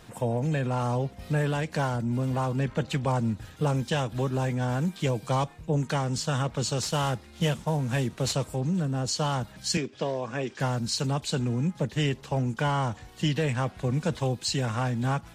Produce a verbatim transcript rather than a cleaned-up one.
ของในลาวในรายการเมืองลาวในปัจจุบันหลังจากบทรายงานเกี่ยวกับองค์การสหประชาชาติเรียกร้องให้ประชาคมนานาชาติสืบต่อให้การสนับสนุนประเทศทองกาที่ได้รับผลกระทบเสียหายนัก